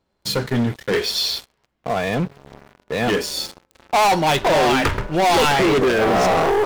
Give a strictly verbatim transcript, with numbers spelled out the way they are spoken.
Suck in your face. Oh, I am? Damn. Yes. Oh my god! Oh, why?